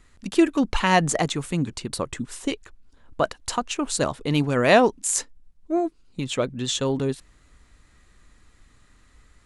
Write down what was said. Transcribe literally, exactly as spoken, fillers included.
The cuticle pads at your fingertips are too thick, but touch yourself anywhere else. Well, he shrugged his shoulders.